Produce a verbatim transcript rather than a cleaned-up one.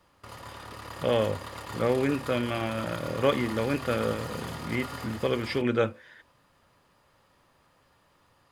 آه، لو أنت مع رأيي لو أنت جيت لطلب الشغل ده